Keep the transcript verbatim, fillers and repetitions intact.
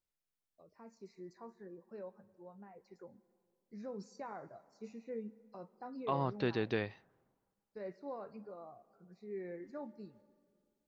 呃，它其实超市里会有很多卖这种肉馅儿的，其实是呃当地人哦，用来对对对，对做那个可能是肉饼，